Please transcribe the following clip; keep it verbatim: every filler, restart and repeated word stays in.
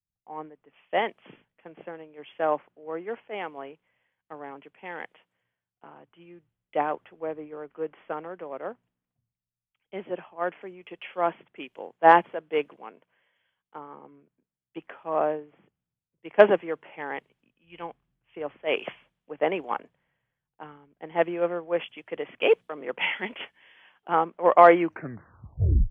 on the defense concerning yourself or your family around your parent? Uh, do you doubt whether you're a good son or daughter? Is it hard for you to trust people? That's a big one. Um, because because of your parent, you don't feel safe with anyone. Um, and have you ever wished you could escape from your parent? Um, or are you